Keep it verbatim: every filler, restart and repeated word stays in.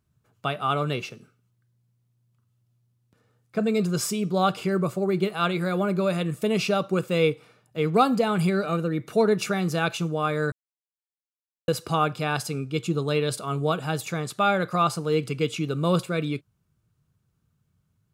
by AutoNation. Coming into the C block here, before we get out of here, I want to go ahead and finish up with a, a rundown here of the reported transaction wire this podcast and get you the latest on what has transpired across the league to get you the most ready you